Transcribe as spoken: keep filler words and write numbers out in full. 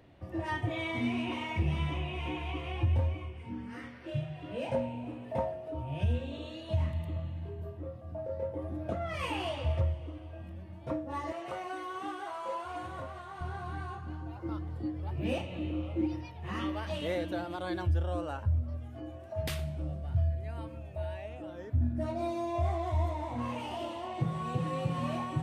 Eh, jangan marahin nang jero lah.